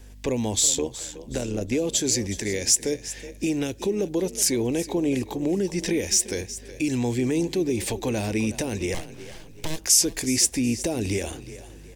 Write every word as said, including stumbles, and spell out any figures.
promosso dalla Diocesi di Trieste in collaborazione con il Comune di Trieste, il Movimento dei Focolari Italia, Pax Christi Italia,